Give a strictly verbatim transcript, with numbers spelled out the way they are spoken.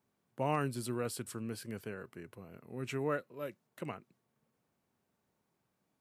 Barnes is arrested for missing a therapy appointment. Which are like, come on.